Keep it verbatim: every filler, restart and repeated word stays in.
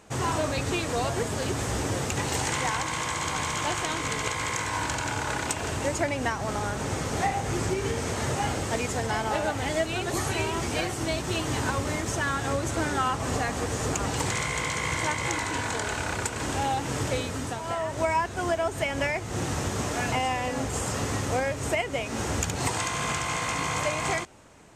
So make sure you roll up your sleeves. Yeah. That sounds good. You're turning that one on. How do you turn that on? And then the machine is making a weird sound. Always turn it off and check with the sound. Check with people. Uh, okay, you can stop that. Uh, we're at the Little Sander and we're sanding. So you turn